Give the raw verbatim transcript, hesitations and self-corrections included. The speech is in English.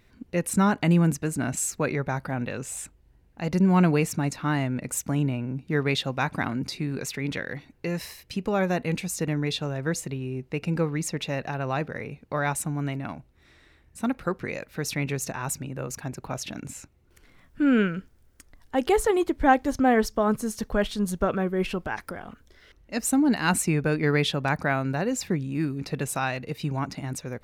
It's not anyone's business what your background is. I didn't want to waste my time explaining your racial background to a stranger. If people are that interested in racial diversity, they can go research it at a library or ask someone they know. It's not appropriate for strangers to ask me those kinds of questions. Hmm. I guess I need to practice my responses to questions about my racial background. If someone asks you about your racial background, that is for you to decide if you want to answer their